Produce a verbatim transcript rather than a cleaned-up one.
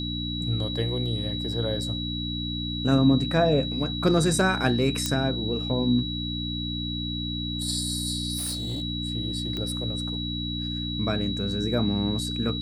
No tengo ni idea qué será eso. La domótica de... bueno, ¿conoces a Alexa, Google Home? Sí, sí, sí, las conozco. Vale, entonces digamos, lo